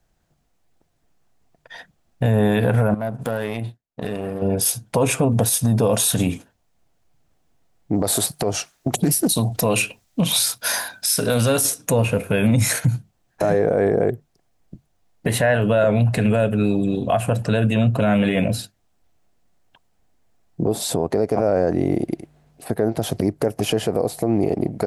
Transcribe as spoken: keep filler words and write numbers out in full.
آه، الرامات بقى ايه؟ آه، ستاشر بس دي دي ار ثلاثة. بس ستاشر. ستاشر. س- زي ستاشر فاهمني. ايوه ايوه ايوه. مش عارف بقى، ممكن بقى بالعشر تلاف دي ممكن اعمل ايه مثلا؟ بص هو كده كده يعني، الفكرة ان انت عشان تجيب كارت الشاشة ده اصلا يعني